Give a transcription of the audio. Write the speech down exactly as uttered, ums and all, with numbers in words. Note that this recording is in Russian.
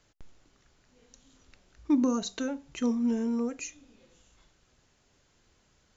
баста темная ночь